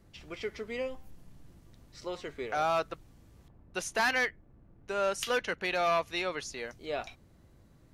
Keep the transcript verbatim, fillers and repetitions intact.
What's your torpedo? Slow torpedo. Uh, the, the standard, the slow torpedo of the Overseer. Yeah.